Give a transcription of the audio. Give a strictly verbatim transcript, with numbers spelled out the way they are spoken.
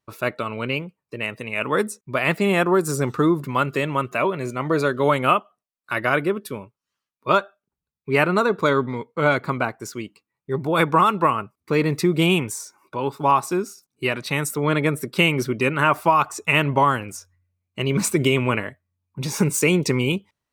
effect on winning than Anthony Edwards. But Anthony Edwards has improved month in, month out, and his numbers are going up. I got to give it to him. But we had another player uh, come back this week. Your boy Bron Bron played in two games, both losses. He had a chance to win against the Kings, who didn't have Fox and Barnes, and he missed a game winner, which is insane to me.